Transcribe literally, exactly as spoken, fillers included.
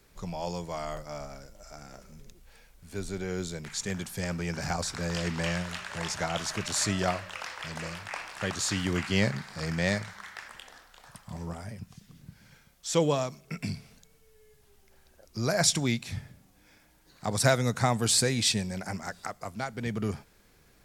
Welcome all of our uh, uh, visitors and extended family in the house today. Amen. Praise God. It's good to see y'all. Amen. Great to see you again. Amen. All right. So uh, last week, I was having a conversation, and I'm, I, I've not been able to